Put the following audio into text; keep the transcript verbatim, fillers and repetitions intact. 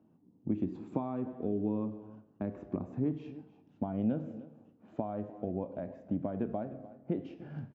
which is five over x plus h minus five over x divided by h.